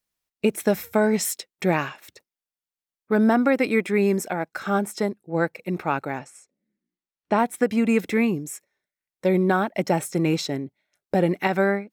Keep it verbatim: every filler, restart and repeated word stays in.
It's the first draft. Remember that your dreams are a constant work in progress. That's the beauty of dreams. They're not a destination, but an ever